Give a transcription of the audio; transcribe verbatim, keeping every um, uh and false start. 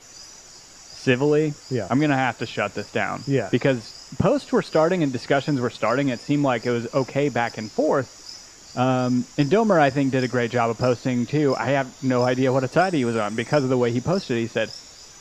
civilly, yeah. I'm going to have to shut this down. Yeah. Because posts were starting and discussions were starting. It seemed like it was okay back and forth. Um, and Domer, I think, did a great job of posting, too. I have no idea what side he was on because of the way he posted. He said,